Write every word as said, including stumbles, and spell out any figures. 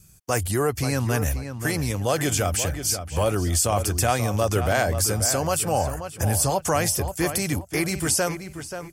Like European like linen, European premium linen, luggage premium options, luggage buttery soft buttery Italian soft leather Italian bags, leather and bags, so much more. So much more. And it's all priced and at fifty to eighty percent